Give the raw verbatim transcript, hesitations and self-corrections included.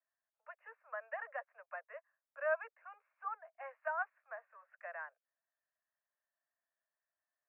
بچھس मंदिर गछन पत प्रवित हुन सुन एहसास महसूस करान।